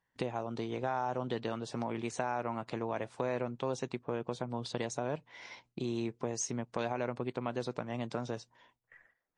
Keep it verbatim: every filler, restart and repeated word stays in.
de a dónde llegaron, desde dónde se movilizaron, a qué lugares fueron, todo ese tipo de cosas me gustaría saber. Y pues si me puedes hablar un poquito más de eso también, entonces.